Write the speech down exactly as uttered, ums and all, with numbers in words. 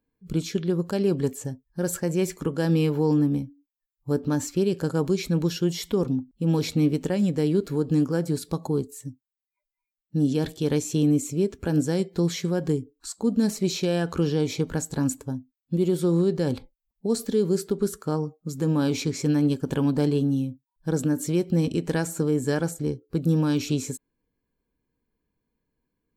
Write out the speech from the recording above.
причудливо колеблется, расходясь кругами и волнами. В атмосфере, как обычно, бушует шторм, и мощные ветра не дают водной глади успокоиться. Неяркий рассеянный свет пронзает толщу воды, скудно освещая окружающее пространство. Бирюзовую даль, острые выступы скал, вздымающихся на некотором удалении, разноцветные и трассовые заросли, поднимающиеся